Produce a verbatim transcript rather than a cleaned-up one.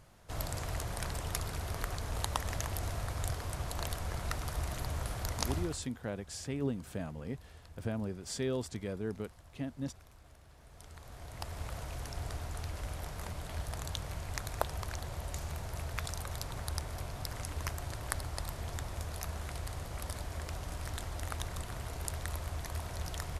Idiosyncratic sailing family, a family that sails together but can't necessarily.